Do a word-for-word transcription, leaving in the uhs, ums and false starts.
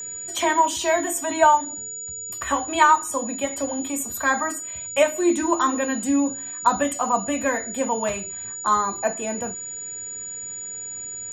Channel, share this video, help me out so we get to one K subscribers. If we do, I'm gonna do a bit of a bigger giveaway um, at the end of